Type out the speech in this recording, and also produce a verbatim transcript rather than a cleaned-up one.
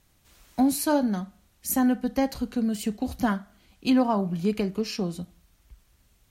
On sonne. Ça ne peut être que Monsieur Courtin. Il aura oublié quelque chose.